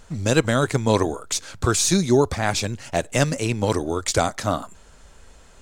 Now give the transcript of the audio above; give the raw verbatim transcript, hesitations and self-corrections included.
Mid-America Motorworks. Pursue your passion at M A motorworks dot com.